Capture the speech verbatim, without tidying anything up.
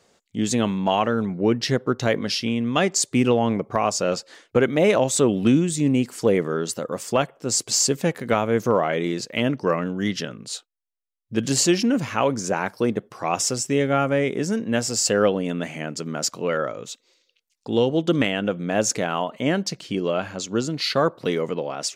Using a modern wood chipper type machine might speed along the process, but it may also lose unique flavors that reflect the specific agave varieties and growing regions. The decision of how exactly to process the agave isn't necessarily in the hands of mezcaleros. Global demand of mezcal and tequila has risen sharply over the last